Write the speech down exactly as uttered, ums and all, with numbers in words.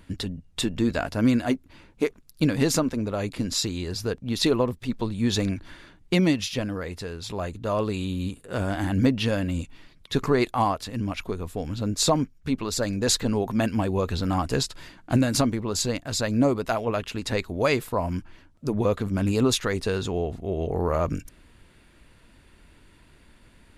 to to do that. I mean, I you know, here's something that I can see is that you see a lot of people using image generators like DALL-E uh, and Midjourney to create art in much quicker forms. And some people are saying this can augment my work as an artist. And then some people are, say, are saying, no, but that will actually take away from the work of many illustrators or, or um,